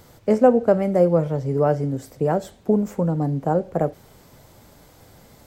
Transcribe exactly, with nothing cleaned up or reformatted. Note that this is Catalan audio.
És l'abocament d'aigües residuals industrials punt fonamental per a